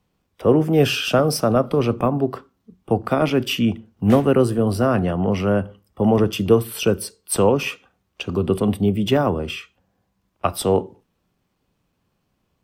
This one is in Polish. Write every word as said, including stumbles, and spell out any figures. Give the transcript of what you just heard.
To również szansa na to, że Pan Bóg pokaże Ci nowe rozwiązania, może pomoże Ci dostrzec coś, czego dotąd nie widziałeś, a co